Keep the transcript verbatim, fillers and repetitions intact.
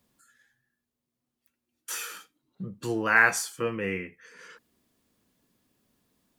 Blasphemy.